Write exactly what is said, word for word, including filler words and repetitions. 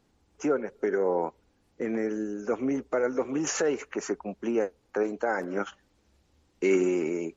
pero en el dos mil, para el dos mil seis, que se cumplía treinta años, eh,